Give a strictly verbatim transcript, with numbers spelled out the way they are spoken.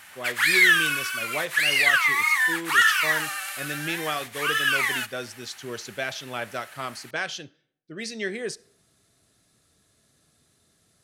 Well, I really mean this. My wife and I watch it. It's food. It's fun. And then meanwhile, go to the Nobody Does This tour, Sebastian Live dot com. Sebastian, the reason you're here is